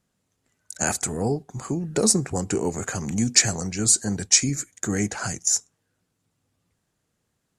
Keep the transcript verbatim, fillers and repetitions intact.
After all, who doesn't want to overcome new challenges and achieve great heights?